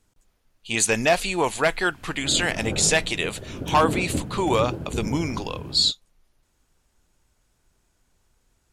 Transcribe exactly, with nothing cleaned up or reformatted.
He is the nephew of record producer and executive Harvey Fuqua of the Moonglows.